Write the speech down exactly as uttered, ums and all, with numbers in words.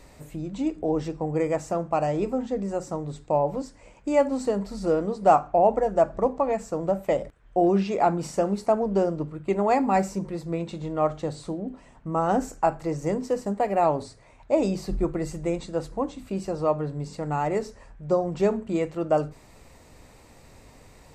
F I D, hoje Congregação para a Evangelização dos Povos, e há duzentos anos da Obra da Propagação da Fé. Hoje a missão está mudando, porque não é mais simplesmente de norte a sul, mas a trezentos e sessenta graus. É isso que o presidente das Pontifícias Obras Missionárias, Dom Gianpietro Dal